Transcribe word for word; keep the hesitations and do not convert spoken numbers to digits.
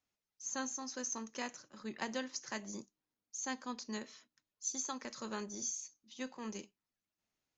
cinq cent soixante-quatre rue Adolphe Strady, cinquante-neuf, six cent quatre-vingt-dix, Vieux-Condé